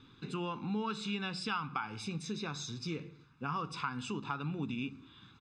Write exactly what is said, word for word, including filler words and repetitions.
说摩西呢向百姓赐下十诫，然后阐述他的目的。